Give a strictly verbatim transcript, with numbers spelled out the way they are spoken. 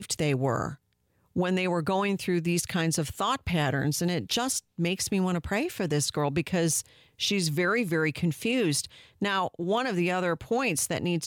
they were when they were going through these kinds of thought patterns. And it just makes me want to pray for this girl because she's very, very confused. Now, one of the other points that needs